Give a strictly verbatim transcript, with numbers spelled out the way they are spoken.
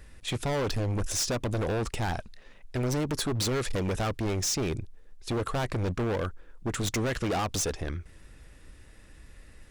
She followed him with the step of an old cat, and was able to observe him without being seen, through a crack in the door, which was directly opposite him.